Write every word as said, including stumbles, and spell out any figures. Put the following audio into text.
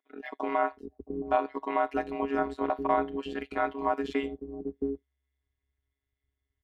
الحكومات، بعض الحكومات لكن موجهة لمستوى الأفراد والشركات، وهذا شيء